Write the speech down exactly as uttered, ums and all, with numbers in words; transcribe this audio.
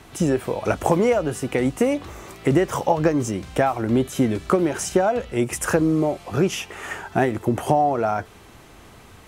petits efforts. La première de ces qualités est d'être organisé, car le métier de commercial est extrêmement riche. Hein, il comprend la